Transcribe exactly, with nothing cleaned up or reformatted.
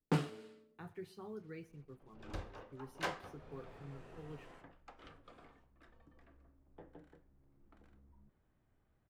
After solid racing performances, he received support from the Polish